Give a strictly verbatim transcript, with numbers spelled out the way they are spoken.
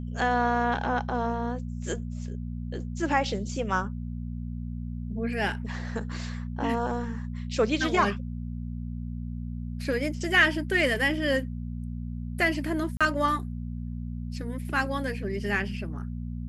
呃呃呃，自自呃自拍神器吗？不是。呃，手机支架。手机支架是对的，但是但是它能发光。什么发光的手机支架是什么？